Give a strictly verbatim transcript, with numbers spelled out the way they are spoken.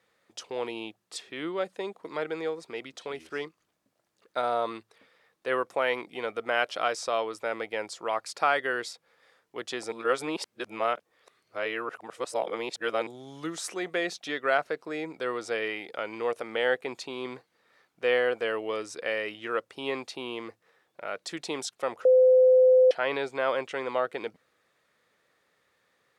twenty-two, I think, might have been the oldest, maybe twenty-three. Um, they were playing, you know, the match I saw was them against Rocks Tigers, which is in loosely based geographically. There was a, a North American team there. There was a European team. Uh, two teams from China is now entering the market.